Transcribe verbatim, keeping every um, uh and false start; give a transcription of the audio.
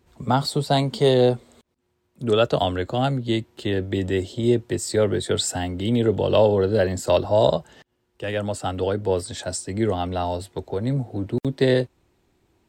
مخصوصا که دولت آمریکا هم یک بدهی بسیار بسیار سنگینی رو بالا آورده در این سالها که اگر ما صندوق‌های بازنشستگی رو هم لحاظ بکنیم حدود